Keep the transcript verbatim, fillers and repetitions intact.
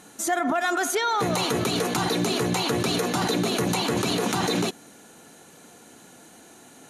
Serba ambisio.